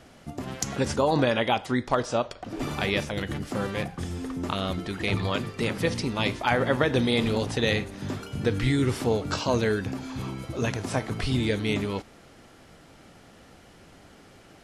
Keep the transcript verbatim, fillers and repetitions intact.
Let's go, man. I got three parts up. Uh, yes, I'm going to confirm it. Um, do game one. Damn, fifteen life. I, I read the manual today. The beautiful, colored, like encyclopedia manual.